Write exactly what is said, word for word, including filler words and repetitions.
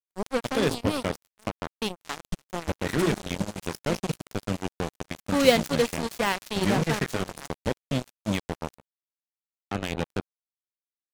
复原处的私下是一段